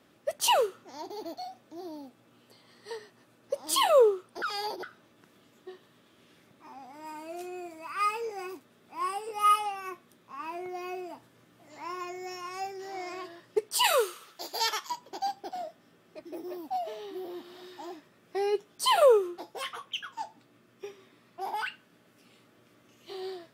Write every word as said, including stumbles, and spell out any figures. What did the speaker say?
Achoo! Achoo!